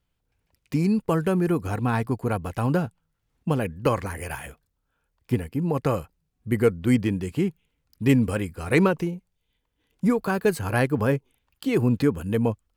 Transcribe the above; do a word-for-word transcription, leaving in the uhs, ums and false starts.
तीनपल्ट मेरो घरमा आएको कुरा बताउँदा मलाई डर लागेर आयो किनकि म त विगत दुई दिनदेखि दिनभरि घरैमा थिएँ। यो कागज हराएको भए के हुन्थ्यो भन्ने म